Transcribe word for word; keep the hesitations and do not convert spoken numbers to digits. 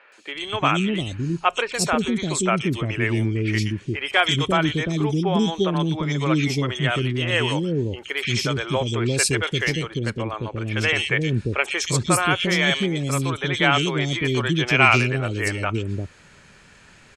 rinnovabili ha presentato i risultati duemilaundici. I ricavi totali del gruppo ammontano a due virgola cinque miliardi di euro, in crescita dell'otto virgola sette per cento rispetto all'anno precedente. Francesco Starace è amministratore delegato e direttore generale dell'azienda.